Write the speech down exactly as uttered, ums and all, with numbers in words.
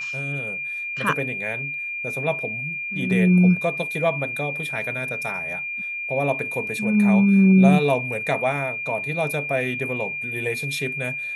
เออมันจะเป็นอค่ะย่างนั้นแต่สำหรับผมอืกี่เดทผมก็มต้องคิดว่ามันก็ผู้ชายก็น่าจะจ่ายอ่ะเพราะว่าเราเป็นคนไปชอืวนเขาแล้วเรามเหมือนกับว่าก่อนที่เราจะไป develop relationship นะ